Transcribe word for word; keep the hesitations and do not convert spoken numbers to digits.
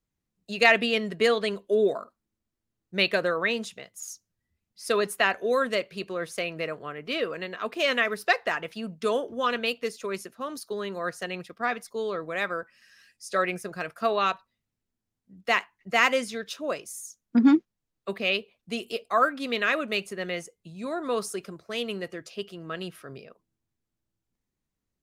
you got to be in the building or make other arrangements. So it's that or that people are saying they don't want to do. And then, okay, and I respect that. If you don't want to make this choice of homeschooling or sending them to a private school or whatever, starting some kind of co-op, that that is your choice. Mm-hmm. Okay. The argument I would make to them is you're mostly complaining that they're taking money from you.